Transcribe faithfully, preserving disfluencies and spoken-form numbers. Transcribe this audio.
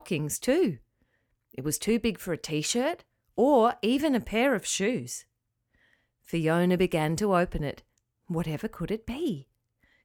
stockings too. It was too big for a t-shirt or even a pair of shoes. Fiona began to open it. Whatever could it be?